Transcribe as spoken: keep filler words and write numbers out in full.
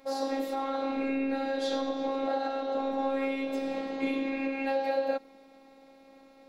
اصرف عنا شر ما قضيت إنك